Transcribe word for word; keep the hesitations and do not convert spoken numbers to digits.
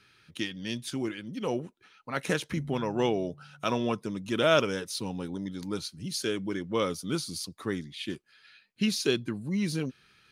getting into it. And, you know, when I catch people on a roll, I don't want them to get out of that. So I'm like, let me just listen. He said what it was. And this is some crazy shit. He said the reason